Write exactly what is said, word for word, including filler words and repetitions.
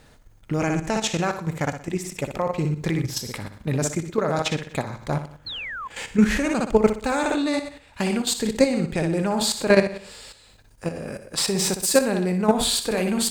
L'oralità ce l'ha come caratteristica propria intrinseca, nella scrittura va cercata. Riusciremo a portarle ai nostri tempi, alle nostre eh, sensazioni, alle nostre, ai nostri